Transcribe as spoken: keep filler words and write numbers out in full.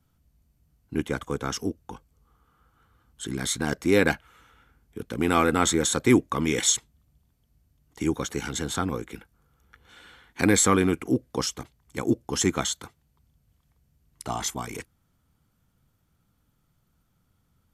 Nyt jatkoi taas ukko. Sillä sinä tiedä, jotta minä olen asiassa tiukka mies. Tiukasti hän sen sanoikin. Hänessä oli nyt ukkosta ja ukkosikasta. Taas vaiettiin.